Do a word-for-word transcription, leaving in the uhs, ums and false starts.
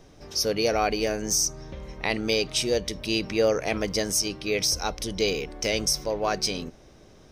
So dear audience, and make sure to keep your emergency kits up to date. Thanks for watching.